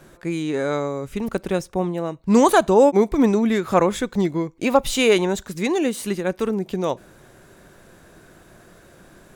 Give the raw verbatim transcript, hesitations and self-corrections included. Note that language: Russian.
И э, фильм, который я вспомнила. Но зато мы упомянули хорошую книгу. И вообще немножко сдвинулись с литературы на кино.